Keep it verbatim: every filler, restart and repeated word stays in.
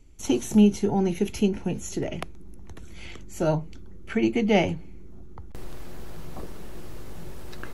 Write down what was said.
Takes me to only fifteen points today. So pretty good day.